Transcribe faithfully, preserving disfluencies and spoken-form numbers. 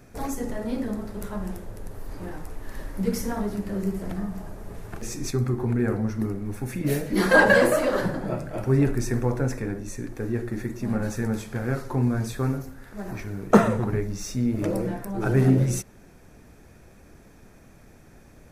Cette année dans notre travail. Voilà. D'excellents résultats aux examens. Si, si on peut combler, alors moi je me, me faufile, hein. Bien sûr. Pour dire que c'est important ce qu'elle a dit, c'est-à-dire qu'effectivement l'enseignement supérieur conventionne, voilà. je, j'ai un collègue ici, et, avec les lycées.